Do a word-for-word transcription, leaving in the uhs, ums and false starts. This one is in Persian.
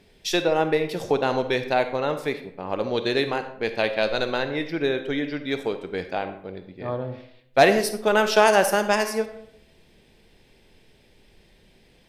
میشه دارم به اینکه خودم رو بهتر کنم فکر میکنم. حالا مدل من بهتر کردن من یه جوره، تو یه جور دیگه خودتو بهتر میکنی دیگه. آره. ولی حس میکنم شاید اصلا بعضیا